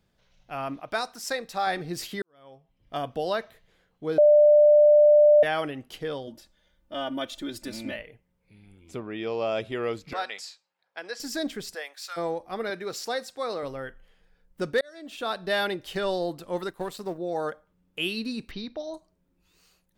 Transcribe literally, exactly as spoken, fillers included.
Um, about the same time, his hero, uh, Bullock, was down and killed, uh, much to his dismay. Mm. It's a real uh, hero's journey. But, and this is interesting, so I'm going to do a slight spoiler alert. The Baron shot down and killed, over the course of the war, eighty people.